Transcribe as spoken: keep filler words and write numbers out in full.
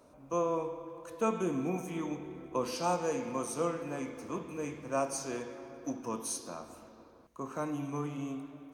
Bo kto by mówił o szarej, mozolnej, trudnej pracy u podstaw? Kochani moi,